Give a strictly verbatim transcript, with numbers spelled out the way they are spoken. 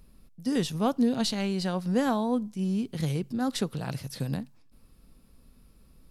Dus wat nu als jij jezelf wel die reep melkchocolade gaat gunnen?